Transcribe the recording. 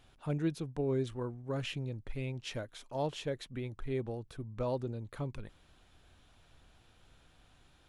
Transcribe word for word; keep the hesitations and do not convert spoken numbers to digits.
Hundreds of boys were rushing and paying checks, all checks being payable to Belden and Company.